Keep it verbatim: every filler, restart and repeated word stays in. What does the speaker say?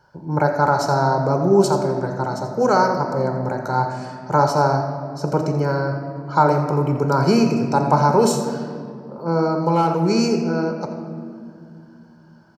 mereka rasa bagus, apa yang mereka rasa kurang, apa yang mereka rasa sepertinya hal yang perlu dibenahi gitu, tanpa harus uh, melalui uh,